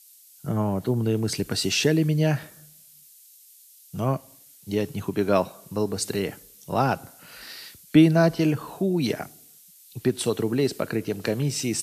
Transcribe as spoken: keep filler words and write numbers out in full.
Вот, умные мысли посещали меня, но я от них убегал, был быстрее. Ладно. Пинатель хуя. пятьсот рублей с покрытием комиссии.